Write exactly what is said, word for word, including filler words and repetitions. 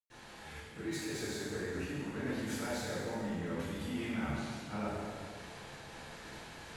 Βρίσκεσαι σε περιοχή που δεν έχει φτάσει ακόμη η οπτική ίνα, αλλά